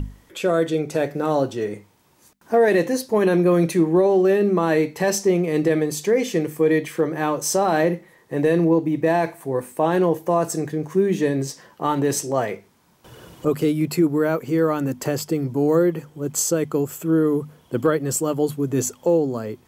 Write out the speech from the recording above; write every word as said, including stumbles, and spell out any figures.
Charging technology. Alright, at this point I'm going to roll in my testing and demonstration footage from outside, and then we'll be back for final thoughts and conclusions on this light. Okay, YouTube, we're out here on the testing board. Let's cycle through the brightness levels with this Olight.